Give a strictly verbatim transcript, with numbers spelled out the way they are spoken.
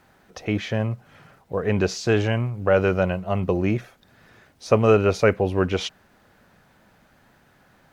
hesitation or indecision rather than an unbelief. Some of the disciples were just